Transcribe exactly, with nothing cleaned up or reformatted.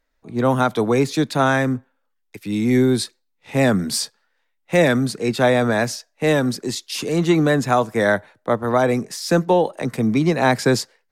You don't have to waste your time if you use Hims. Hims, H I M S, Hims is changing men's healthcare by providing simple and convenient access